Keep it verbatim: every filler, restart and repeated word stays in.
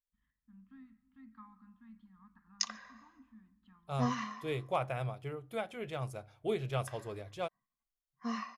啊，对，挂单嘛，就是对啊，就是这样子啊，我也是这样操作的呀，这样。唉。